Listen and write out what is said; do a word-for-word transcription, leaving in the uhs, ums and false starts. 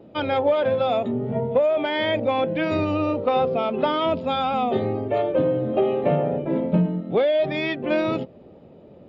I wonder what is a poor man gonna do, cause I'm lonesome. Where these blues